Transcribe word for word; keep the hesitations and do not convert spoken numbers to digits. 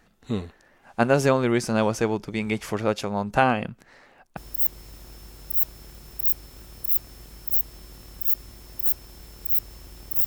Hmm. And that's the only reason I was able to be engaged for such a long time.